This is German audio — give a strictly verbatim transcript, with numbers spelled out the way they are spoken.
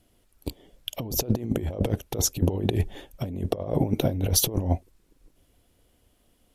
Außerdem beherbergt das Gebäude eine Bar und ein Restaurant.